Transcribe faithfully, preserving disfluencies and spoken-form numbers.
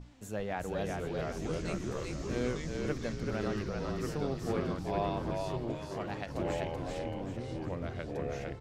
ezzel járó előre. Röviden tudom elmondani szó, hogy a lehetőség. A lehetőség.